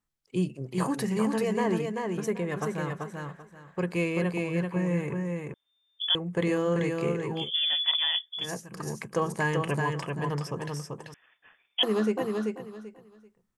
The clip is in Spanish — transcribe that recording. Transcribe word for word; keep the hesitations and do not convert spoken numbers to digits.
Y, y justo ese día no había nadie, nadie. No sé qué había pasado. Qué había pasado. Porque era como, era como de, de un periodo de que, hubo, como que todos estaban en remoto, remoto nosotros. nosotros. Básica, básica, básica.